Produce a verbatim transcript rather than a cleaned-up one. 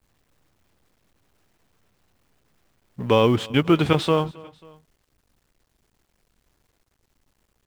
Bah, aussi mieux peut de faire ça.